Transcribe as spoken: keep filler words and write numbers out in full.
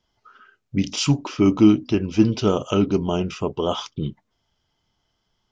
Wie Zugvögel den Winter allgemein verbrachten.